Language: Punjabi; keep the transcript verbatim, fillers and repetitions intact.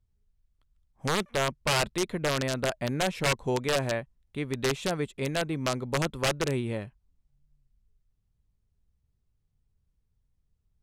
ਹੁਣ ਤਾਂ ਭਾਰਤੀ ਖਿਡੌਣਿਆਂ ਦਾ ਏਨਾ ਸ਼ੌਕ ਹੋ ਗਿਆ ਹੈ ਕਿ ਵਿਦੇਸ਼ਾਂ ਵਿੱਚ ਇਨ੍ਹਾਂ ਦੀ ਮੰਗ ਬਹੁਤ ਵਧ ਰਹੀ ਹੈ।